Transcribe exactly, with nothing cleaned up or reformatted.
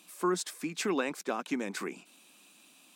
first feature-length documentary.